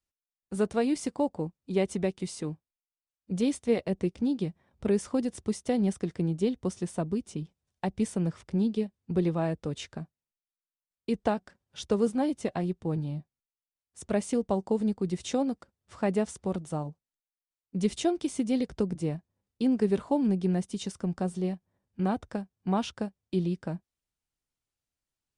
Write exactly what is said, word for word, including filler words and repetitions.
За твою сикоку я тебя кюсю. Действие этой книги происходит спустя несколько недель после событий, описанных в книге «Болевая точка». «Итак, что вы знаете о Японии?» – спросил полковник у девчонок, входя в спортзал. Девчонки сидели кто где. Инга верхом на гимнастическом козле, Натка, Машка и Лика.